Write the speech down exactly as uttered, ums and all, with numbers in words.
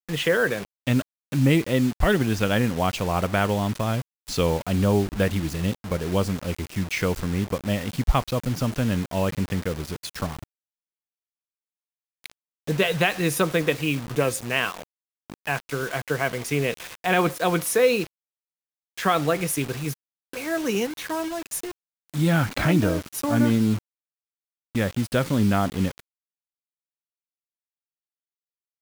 Sheridan. And may, and part of it is that I didn't watch a lot of Babylon five, so I know that he was in it, but it wasn't like a huge show for me. But man, he pops up in something, and all I can think of is it's Tron. That that is something that he does now, after after having seen it. And I would I would say Tron Legacy, but he's barely in Tron Legacy. Yeah, kind of. Sort of. I mean, yeah, he's definitely not in it.